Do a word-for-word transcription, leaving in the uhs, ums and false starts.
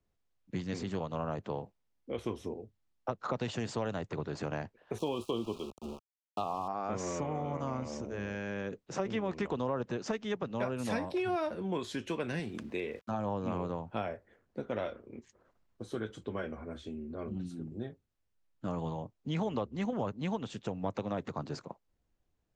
ビジネス以上は乗らないと。あ、そうそう。あ、かかと一緒に座れないってことですよね。そう、そういうことです。ああ、そうなんすね。最近も結構乗られて、最近やっぱり乗られるのは。最近はもう出張がないんで。なるほど、なるほど。はい。だから、それはちょっと前の話になるんですけどね。なるほど。日本だ、日本は、日本の出張も全くないって感じですか？